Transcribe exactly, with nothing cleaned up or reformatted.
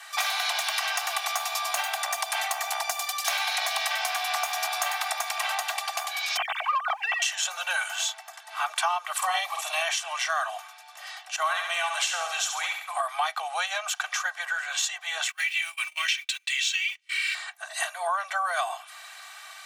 Issues in the news. I'm Tom DeFrank with the National Journal. Joining me on the show this week are Michael Williams, contributor to C B S Radio in Washington, D C, and Oren Darrell,